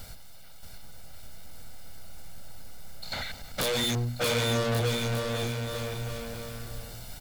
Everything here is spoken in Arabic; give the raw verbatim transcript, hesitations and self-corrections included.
طيب